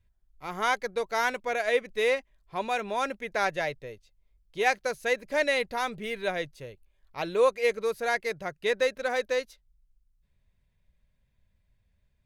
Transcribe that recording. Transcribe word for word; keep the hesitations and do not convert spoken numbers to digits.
अहाँक दोकान पर अबिते हमर मन पिता जाइत अछि, किएक तँ सदिखन एहिठाम भीड़ रहैत छैक आ लोक एक दोसराकेँ धक्के दैत रहैत अछि।